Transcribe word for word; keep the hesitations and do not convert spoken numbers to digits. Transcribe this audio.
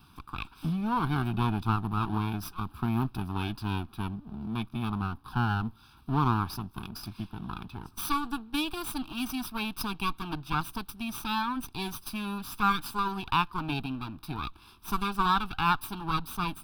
You are here today to talk about ways uh, preemptively to, to make the animal calm. What are some things to keep in mind here? So the biggest and easiest way to get them adjusted to these sounds is to start slowly acclimating them to it. So there's a lot of apps and websites